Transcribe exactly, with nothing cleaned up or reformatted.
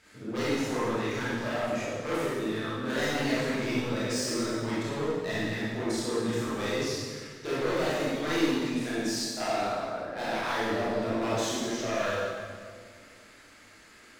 waiting for what they kind of play off each other perfectly, you know, not ending every game with like a similar point total and, and points scored in different ways. They're both, I think, playing defense uh, at a higher level than a lot of superstar